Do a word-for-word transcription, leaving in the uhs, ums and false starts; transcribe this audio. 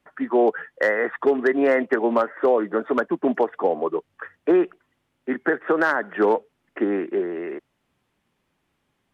è sconveniente come al solito, insomma è tutto un po' scomodo. E il personaggio che eh,